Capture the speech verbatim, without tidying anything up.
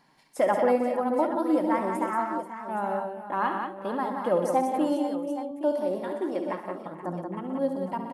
Sẽ đọc lên Robot nó hiện ra thì sao? Rồi, đó, thế mà kiểu xem phim tôi thấy nó chỉ hiện đạt khoảng tầm năm mươi phần trăm